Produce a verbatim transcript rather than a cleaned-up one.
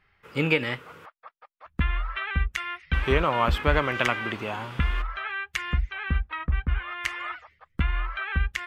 ನಿನಗೇನೆ ಏನೋ ಅಷ್ಟು ಬೇಗ ಮೆಂಟಲ್ ಆಗಿಬಿಟ್ಟಿದ್ಯಾ?